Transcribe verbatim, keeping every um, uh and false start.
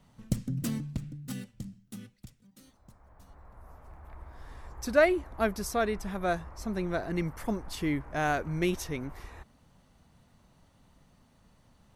Today I've decided to have a something of an impromptu uh, meeting.